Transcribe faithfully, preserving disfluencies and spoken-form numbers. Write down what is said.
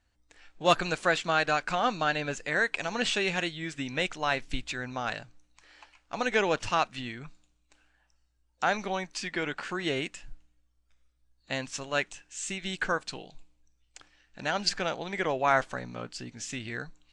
Welcome to Fresh Maya dot com. My name is Eric, and I'm going to show you how to use the Make Live feature in Maya. I'm going to go to a top view. I'm going to go to Create and select C V Curve Tool. And now I'm just going to, well, let me go to a wireframe mode so you can see here.